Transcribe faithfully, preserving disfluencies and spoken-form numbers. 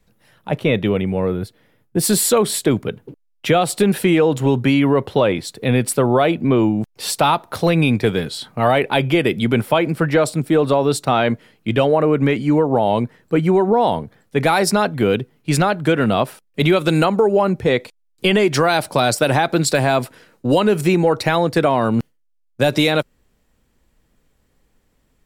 I can't do any more of this. This is so stupid. Justin Fields will be replaced, and it's the right move. Stop clinging to this, all right? I get it. You've been fighting for Justin Fields all this time. You don't want to admit you were wrong, but you were wrong. The guy's not good. He's not good enough. And you have the number one pick in a draft class that happens to have one of the more talented arms that the N F L